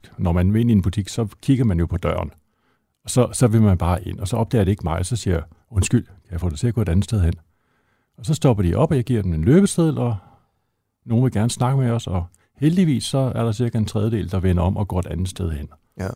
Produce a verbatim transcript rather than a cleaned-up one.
Når man er inde i en butik, så kigger man jo på døren. Og så, så vil man bare ind, og så opdager det ikke mig, og så siger jeg, undskyld, kan jeg få dig til at gå et andet sted hen? Og så stopper de op, og jeg giver dem en løbeseddel, og nogen vil gerne snakke med os, og heldigvis så er der cirka en tredjedel, der vender om og går et andet sted hen. Ja.